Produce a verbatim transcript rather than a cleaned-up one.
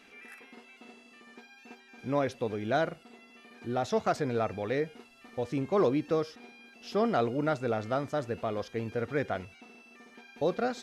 No es todo hilar, las hojas en el arbolé o cinco lobitos son algunas de las danzas de palos que interpretan. Otras